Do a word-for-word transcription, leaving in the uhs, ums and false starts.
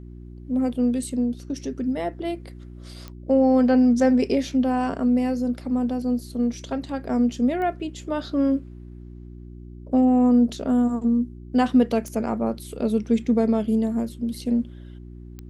Man hat so ein bisschen Frühstück mit Meerblick. Und dann, wenn wir eh schon da am Meer sind, kann man da sonst so einen Strandtag am Jumeirah Beach machen. Und ähm, nachmittags dann aber, zu, also durch Dubai Marina halt so ein bisschen